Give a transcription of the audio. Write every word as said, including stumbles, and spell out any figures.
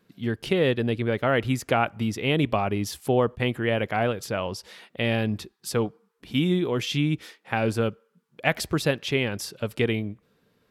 your kid and they can be like, all right, he's got these antibodies for pancreatic islet cells. And so he or she has a X percent chance of getting